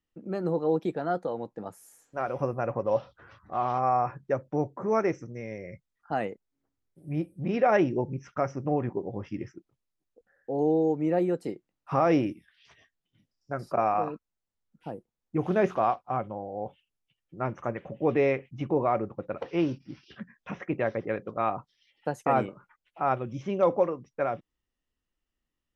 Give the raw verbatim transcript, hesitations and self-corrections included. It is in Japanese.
面の方が大きいかなとは思ってます。なるほど、なるほど。ああ、じゃあ僕はですね、はい。み、未来を見透かす能力が欲しいです。おー、未来予知。はい。なんか、はい。よくないですか？あの、なんですかね、ここで事故があるとか言ったら、えいって助けてあげてやるとか、確かに。あの、あの地震が起こるって言ったら、